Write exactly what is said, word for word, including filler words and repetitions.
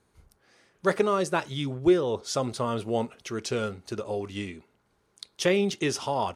Recognize that you will sometimes want to return to the old you. Change is hard.